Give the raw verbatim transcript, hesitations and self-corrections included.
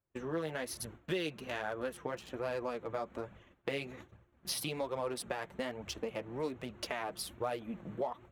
It's really nice. It's a big cab. That's what I like about the big steam locomotives back then, which they had really big cabs while you walk